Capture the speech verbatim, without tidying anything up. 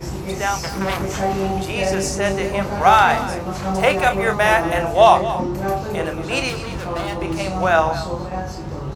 Down before him. Jesus said to him, "Rise, take up your mat and walk." And immediately the man became well